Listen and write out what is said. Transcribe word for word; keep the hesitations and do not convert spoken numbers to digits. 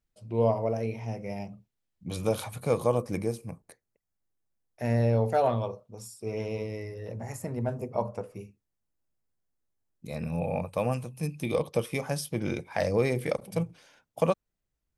جوع ولا اي حاجه يعني. بس ده على فكرة غلط لجسمك. آه هو فعلا غلط، بس آه بحس اني بنتج اكتر فيه. يعني هو طالما انت بتنتج اكتر فيه وحاسس بالحيوية فيه اكتر، خلاص.